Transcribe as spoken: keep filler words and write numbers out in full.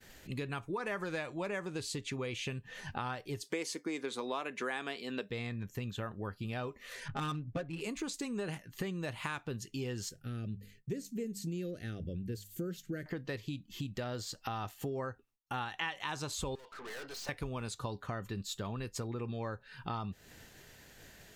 good enough, whatever that, whatever the situation. Uh, it's basically, there's a lot of drama in the band and things aren't working out. Um, but the interesting that thing that happens is um, this Vince Neil album, this first record that he, he does uh, for uh, as a solo career. The second one is called Carved in Stone. It's a little more, um,